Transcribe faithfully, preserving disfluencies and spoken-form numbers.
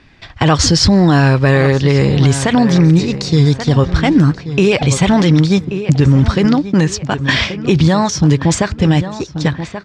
Alors ce sont euh, bah, Alors, ce les, sont, les salons euh, d'Émilie qui, qui reprennent, et les salons d'Émilie de mon prénom, n'est-ce pas, eh bien, sont des concerts thématiques